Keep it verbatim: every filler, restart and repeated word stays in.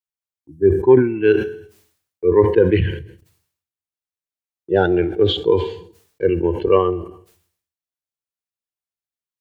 بكل رتبها، يعني الأسقف، المطران،